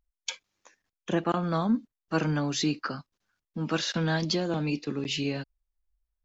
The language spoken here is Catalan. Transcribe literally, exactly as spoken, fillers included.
Rep el nom per Nausica, un personatge de la mitologia grega.